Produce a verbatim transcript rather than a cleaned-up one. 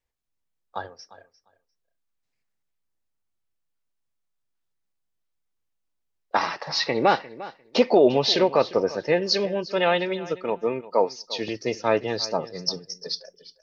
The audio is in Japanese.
あります、あります、ありますね。ああ、確かに、まあ、結構面白かったですね。展示も本当にアイヌ民族の文化を忠実に再現した展示物でしたり。